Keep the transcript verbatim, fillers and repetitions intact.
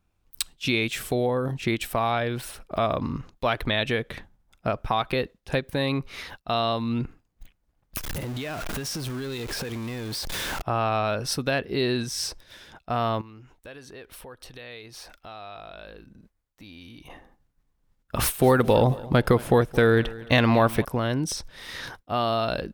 G H four, G H five, um, Black Magic, uh, Pocket type thing. Um, and yeah, this is really exciting news. Uh, so that is, um, that is it for today's, uh, the affordable Micro Four Third anamorphic lens. Uh,